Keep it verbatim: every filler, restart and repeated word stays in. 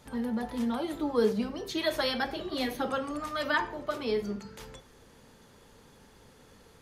Aí vai bater em nós duas, viu? Mentira, só ia bater em mim, só pra não levar a culpa mesmo.